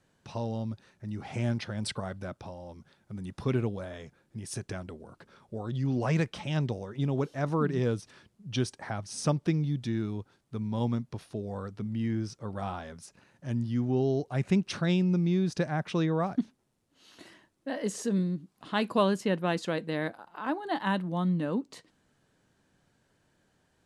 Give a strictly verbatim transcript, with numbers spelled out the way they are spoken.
poem and you hand transcribe that poem and then you put it away and you sit down to work, or you light a candle, or, you know, whatever it is, just have something you do the moment before the muse arrives, and you will, I think, train the muse to actually arrive. That is some high quality advice right there. I want to add one note.